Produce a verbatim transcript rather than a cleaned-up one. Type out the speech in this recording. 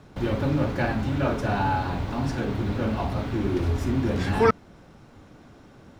เดี๋ยวกำหนดการที่เราจะต้องเชิญคุณนพดลออกก็คือสิ้นเดือนหน้า